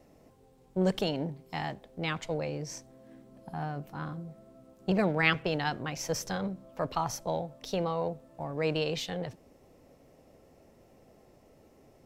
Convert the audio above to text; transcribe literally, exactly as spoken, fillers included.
looking at natural ways of um, even ramping up my system for possible chemo or radiation. If